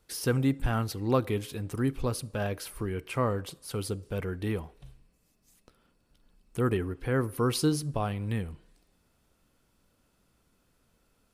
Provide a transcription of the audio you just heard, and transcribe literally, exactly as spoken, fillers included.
seventy pounds of luggage in three plus bags free of charge, so it's a better deal. thirty. Repair versus buying new.